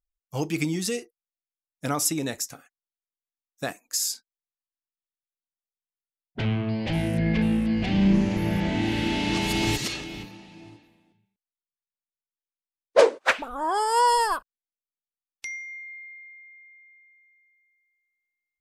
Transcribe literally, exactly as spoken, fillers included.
I hope you can use it, and I'll see you next time. Thanks.